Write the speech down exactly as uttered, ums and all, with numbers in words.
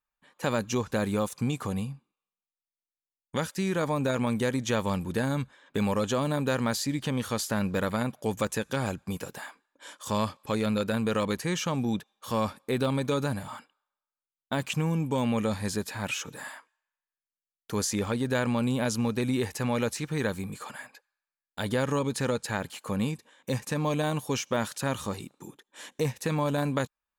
توجه دریافت می کنیم؟ وقتی روان درمانگری جوان بودم، به مراجعانم در مسیری که می‌خواستند بروند قوت قلب می‌دادم. خواه پایان دادن به رابطه‌شان بود، خواه ادامه دادن آن. اکنون با ملاحظه تر شدم. توصیه‌های درمانی از مدلی احتمالاتی پیروی می‌کنند. اگر رابطه را ترک کنید، احتمالاً خوشبخت‌تر خواهید بود. احتمالاً